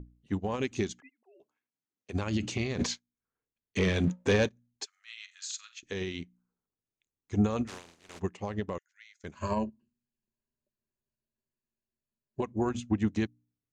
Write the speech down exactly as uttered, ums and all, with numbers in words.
You want to kiss people, and now you can't. And that, to me, is such a conundrum. You know, we're talking about grief and how, what words would you give